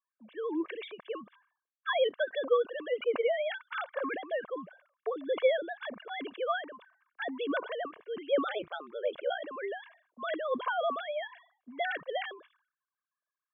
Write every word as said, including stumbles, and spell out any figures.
zoom കൃഷിക്കും അയൽപക്ക ഗോത്രങ്ങൾക്കെതിരായ ആക്രമണങ്ങൾക്കും ഒന്നുചേർന്ന് അധ്വാനിക്കുവാനും അന്തിമഫലം തുല്യമായി പങ്കുവയ്ക്കുവാനുമുള്ള മനോഭാവമായ നാസ്ലാങ്